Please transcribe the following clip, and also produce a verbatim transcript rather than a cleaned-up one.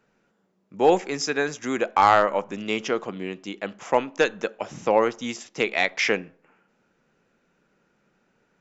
Both incidents drew the ire of the nature community and prompted the authorities to take action.